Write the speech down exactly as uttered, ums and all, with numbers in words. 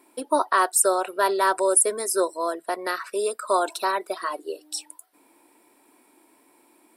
با ابزار و لوازم زغال و نحوه کارکرد هر یک